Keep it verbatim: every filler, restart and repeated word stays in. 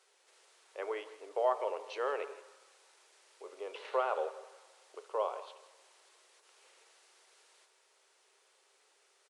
and we embark on a journey. We begin to travel with Christ.